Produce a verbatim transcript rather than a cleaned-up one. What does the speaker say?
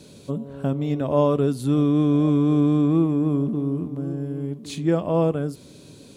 همین آرزومه. چیه آرزو؟